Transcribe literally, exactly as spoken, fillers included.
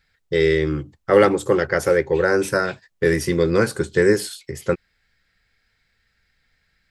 Eh, hablamos con la casa de cobranza, le decimos, no, es que ustedes están